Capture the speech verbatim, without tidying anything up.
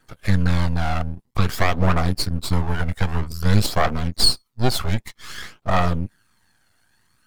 and then um, played five more nights, and so we're going to cover those five nights this week. Um,